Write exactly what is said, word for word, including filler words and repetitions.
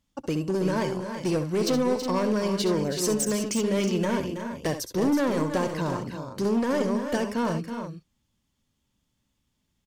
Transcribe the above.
Shopping Blue Nile, the original online jeweler since nineteen ninety-nine. That's Blue Nile dot com. Blue Nile dot com.